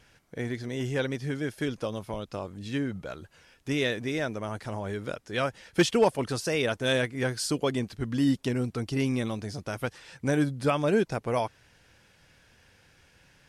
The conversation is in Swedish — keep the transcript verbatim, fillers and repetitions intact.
liksom i hela mitt huvud fyllt av någon form av jubel. Det är det enda man kan ha i huvudet. Jag förstår folk som säger att jag, jag såg inte publiken runt omkring eller någonting sånt där. För när du dammar ut här på rak